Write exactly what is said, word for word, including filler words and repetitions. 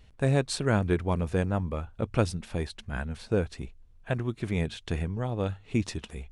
They had surrounded one of their number, a pleasant-faced man of thirty, and were giving it to him rather heatedly.